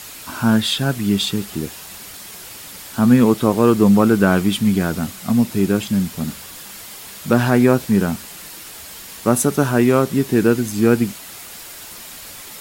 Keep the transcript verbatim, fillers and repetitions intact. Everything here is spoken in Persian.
هر شب یه شکله. همه اتاقا رو دنبال درویش میگردم اما پیداش نمیکنم. به حیاط میرم. وسط حیاط یه تعداد زیادی